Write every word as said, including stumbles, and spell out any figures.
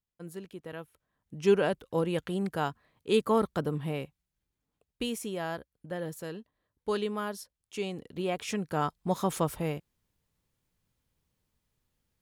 منزل کی طرف جرأت اور یقین کا ایک اور قدم ہے پی سی آر دراصل پولیمارز چین ری ایکشن کا مخفف ہے۔